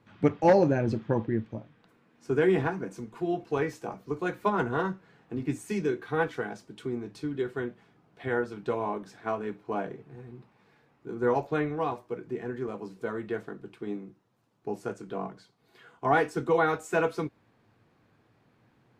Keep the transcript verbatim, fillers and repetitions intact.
But all of that is appropriate play. So there you have it, some cool play stuff. Looked like fun, huh? And you can see the contrast between the two different pairs of dogs, how they play. And they're all playing rough, but the energy level is very different between both sets of dogs. All right, so go out, set up some